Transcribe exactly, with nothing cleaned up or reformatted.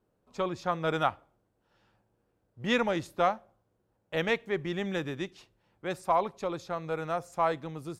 çalışanlarına. bir Mayıs'ta emek ve bilimle dedik ve sağlık çalışanlarına saygımızı,